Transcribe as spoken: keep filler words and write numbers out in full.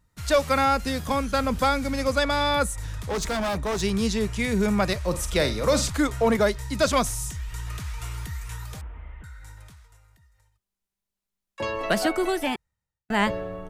ちゃおうかなという魂胆の番組でございます。お時間はごじにじゅうきゅうふんまでお付き合いよろしくお願いいたします。和食御膳は